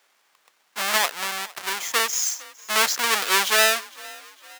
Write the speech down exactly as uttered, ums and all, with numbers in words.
not many places, mostly in Asia.